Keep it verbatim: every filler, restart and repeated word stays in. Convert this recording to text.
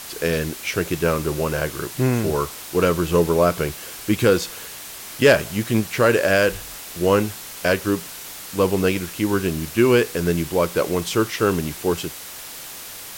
and shrink it down to one ad group mm. for whatever's overlapping. Because, yeah, you can try to add one ad group level negative keyword and you do it, and then you block that one search term and you force it